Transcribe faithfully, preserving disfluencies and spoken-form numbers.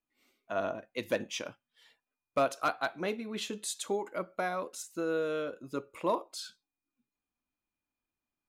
uh, adventure. But I, I, maybe we should talk about the the plot.